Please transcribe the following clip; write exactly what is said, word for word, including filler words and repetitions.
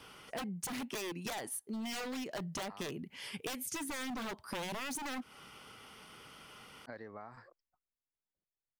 A decade, yes, nearly a decade. Wow. It's designed to help creators and. अरे वाह